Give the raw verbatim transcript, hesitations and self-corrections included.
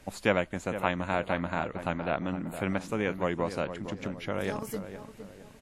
måste jag verkligen säga tajma här, tajma här och tajma där. Men för det mesta det var det bara så här tjum, tjum, tjum, köra igenom.